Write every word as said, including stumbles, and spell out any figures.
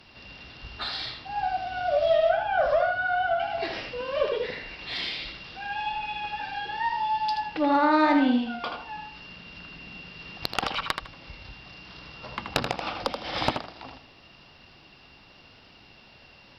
Bonnie.